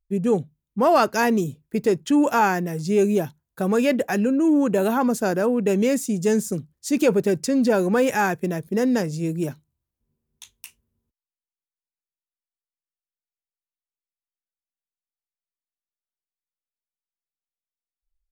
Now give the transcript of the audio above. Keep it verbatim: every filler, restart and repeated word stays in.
Davido mawaƙa ne fitattu a Najeriya, kamar yadda Ali Nuhu da Rahama Sadau da Mercy Johnson suke fitattun jarumai a fina-finan Najeriya.